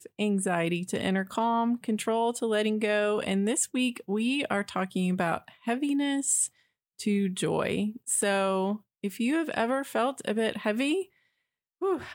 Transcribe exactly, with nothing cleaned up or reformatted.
anxiety to inner calm, control to letting go. And this week we are talking about heaviness to joy. So if you have ever felt a bit heavy, whew,